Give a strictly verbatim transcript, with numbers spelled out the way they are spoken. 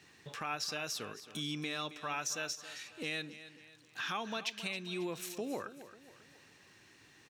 process or email process, and how much can you afford?